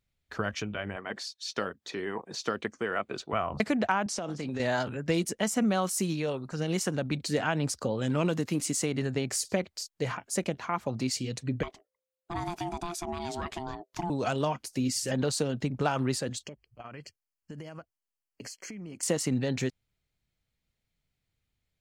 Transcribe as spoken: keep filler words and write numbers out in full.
correction dynamics start to start to clear up as well. I could add something there. The S M L C E O, because I listened a bit to the earnings call, and one of the things he said is that they expect the second half of this year to be better. Another thing that S M L is working on through a lot this, and also I think Plum Research talked about it, that they have extremely excess inventory.